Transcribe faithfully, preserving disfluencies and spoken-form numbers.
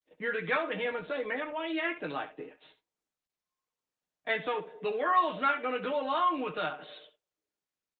You're to go to him and say, man, why are you acting like this? And so the world's not going to go along with us.